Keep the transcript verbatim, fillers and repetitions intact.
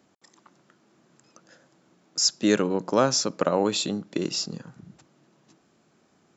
с первого класса про осень песня